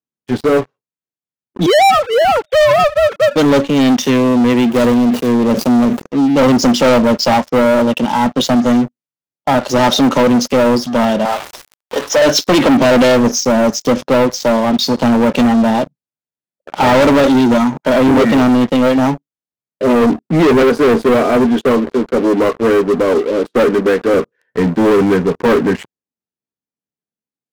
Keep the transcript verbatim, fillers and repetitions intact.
yourself? Yeah, yeah. I've been looking into maybe getting into like some like building some sort of like software, like an app or something, because uh, I have some coding skills, but uh, it's uh, it's pretty competitive. It's uh, it's difficult, so I'm still kind of working on that. Uh, what about you, though? Are you working on anything right now? Um, yeah, like I said, so I, I was just talking to a couple of my friends about uh, starting to back up and doing it as a partnership.